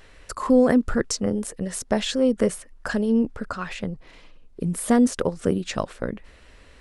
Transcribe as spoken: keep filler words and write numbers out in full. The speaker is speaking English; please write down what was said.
Cool impertinence, and especially this cunning precaution, incensed old Lady Chelford.